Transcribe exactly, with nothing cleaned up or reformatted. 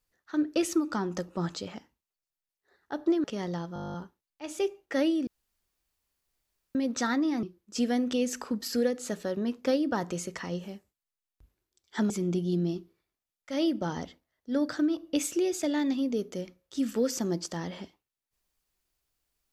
ہم اس مقام تک پہنچے ہیں۔ اپنے کے علاوہ ایسے کئی میں جانے آنے جیون کے اس خوبصورت سفر میں کئی باتیں سکھائی ہے۔ ہم زندگی میں کئی بار لوگ ہمیں اس لیے صلاح نہیں دیتے کہ وہ سمجھدار ہے،